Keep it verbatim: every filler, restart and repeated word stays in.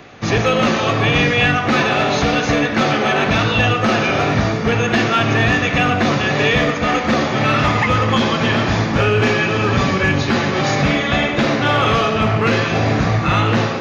She's a little baby and a fighter. Should have seen it coming when I got a little brighter. With an M I ten in California, day was gonna come when I was a little more new. A little loaded, she was stealing another breath.